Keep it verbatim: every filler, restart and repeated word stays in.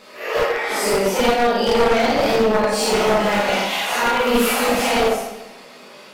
So you see on either end and you want to have at least two heads